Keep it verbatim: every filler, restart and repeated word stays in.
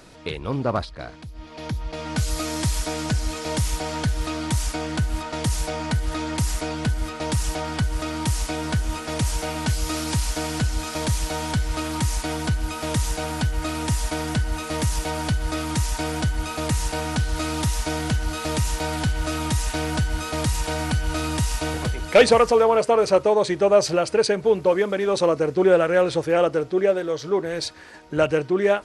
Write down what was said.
en Onda Vasca. Kaixo, arratsalde, buenas tardes a todos y todas, las tres en punto. Bienvenidos a la tertulia de la Real Sociedad, la tertulia de los lunes, la tertulia